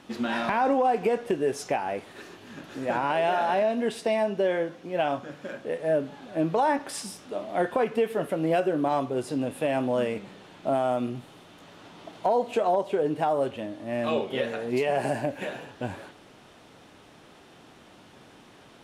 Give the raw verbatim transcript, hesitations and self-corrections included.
How do I get to this guy? Yeah, I, I understand they're, you know, uh, and blacks are quite different from the other Mambas in the family. Um, ultra, ultra intelligent. And, oh, yeah. Uh, yeah.